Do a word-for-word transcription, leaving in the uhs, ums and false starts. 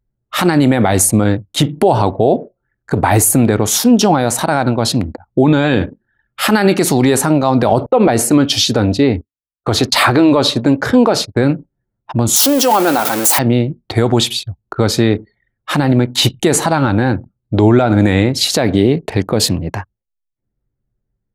하나님의 말씀을 기뻐하고 그 말씀대로 순종하여 살아가는 것입니다. 오늘 하나님께서 우리의 삶 가운데 어떤 말씀을 주시든지 그것이 작은 것이든 큰 것이든 한번 순종하며 나가는 삶이 되어 보십시오. 그것이 하나님을 깊게 사랑하는 놀라운 은혜의 시작이 될 것입니다.